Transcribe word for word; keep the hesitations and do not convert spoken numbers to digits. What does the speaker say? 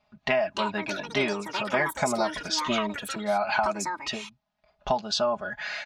dead. What are they going to do? So they're coming up with a scheme to figure out how to, to pull this over.